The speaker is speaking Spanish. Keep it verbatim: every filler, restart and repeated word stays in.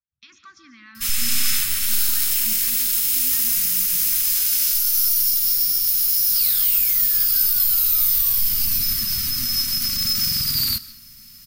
Es considerada como una de las mejores cantantes chinas de la noche.